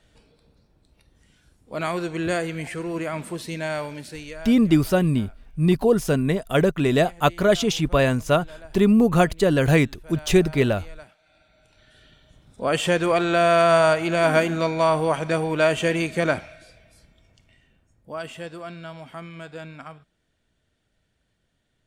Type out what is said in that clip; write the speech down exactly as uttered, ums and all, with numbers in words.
तीन दिवसांनी निकोलसनने अडकलेल्या अकराशे शिपायांचा त्रिम्मूघाटच्या लढाईत उच्छेद केला. وأشهد أن لا إله إلا الله وحده لا شريك له وأشهد أن محمدا عبده